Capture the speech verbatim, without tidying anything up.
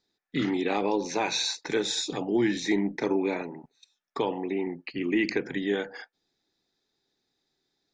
I mirava els astres amb ulls interrogants, com l'inquilí que tria